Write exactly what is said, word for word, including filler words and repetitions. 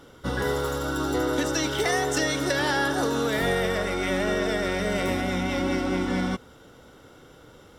'Cause they can't take that away.